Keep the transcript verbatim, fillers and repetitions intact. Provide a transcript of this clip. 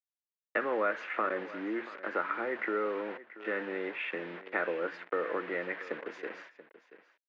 M O S finds use as a hydrogenation catalyst for organic synthesis.